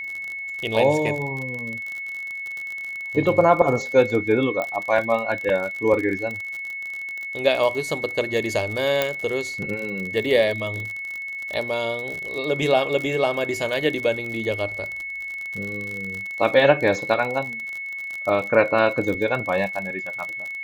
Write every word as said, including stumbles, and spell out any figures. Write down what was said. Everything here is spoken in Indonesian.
Inline oh. skate. Itu hmm. kenapa harus ke Jogja dulu, Kak? Apa emang ada keluarga di sana? Enggak, waktu itu sempat kerja di sana, terus hmm. jadi ya emang emang lebih lama, lebih lama di sana aja dibanding di Jakarta. Hmm. Tapi enak ya, sekarang kan uh, kereta ke Jogja kan banyak kan dari Jakarta.